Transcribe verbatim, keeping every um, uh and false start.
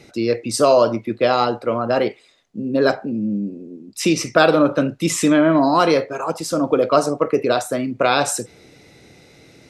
episodi più che altro, magari nella, mh, sì, si perdono tantissime memorie, però ci sono quelle cose proprio che ti restano impresse.